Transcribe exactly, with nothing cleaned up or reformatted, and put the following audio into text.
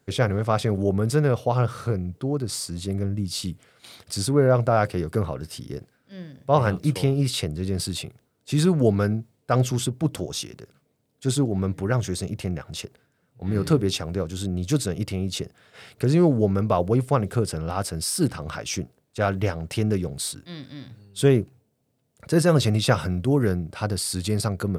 现在你会发现我们真的花了很多的时间跟力气，只是为了让大家可以有更好的体验。嗯，包含一天一潜这件事情，其实我们当初是不妥协的，就是我们不让学生一天两潜，我们有特别强调，就是你就只能一天一潜。可是因为我们把 Wave One 的课程拉成四堂海训加两天的泳池，嗯嗯，所以在这样的前提下，很多人他的时间上根本